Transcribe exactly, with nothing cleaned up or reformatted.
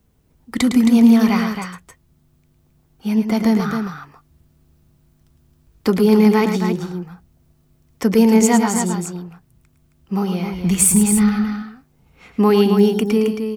Kdo by mě měl rád? Jen tebe mám. Tobě nevadím, tobě nezavazím. Moje vysněná, moje nikdy